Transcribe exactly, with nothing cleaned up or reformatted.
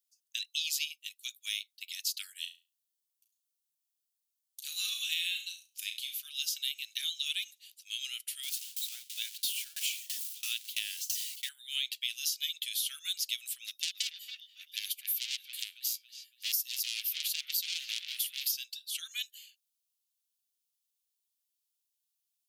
an easy and quick way to get started. Hello, and thank you for listening and downloading the Moment of Truth Bible Baptist Church podcast. Here we're going to be listening to sermons given from the pulpit by Pastor Philip Combs. This is our first episode of our most recent sermon.